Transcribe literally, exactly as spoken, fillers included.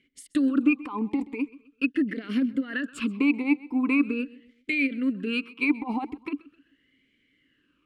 store ਦੇ counter 'ਤੇ ਇੱਕ ਗ੍ਰਾਹਕ ਦੁਆਰਾ ਛੱਡੇ ਗਏ ਕੂੜੇ ਦੇ ਢੇਰ ਨੂੰ ਦੇਖ ਕੇ ਬਹੁਤ